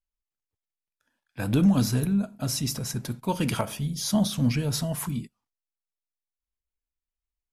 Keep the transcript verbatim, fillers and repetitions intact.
La demoiselle assiste à cette chorégraphie sans songer à s'enfuir.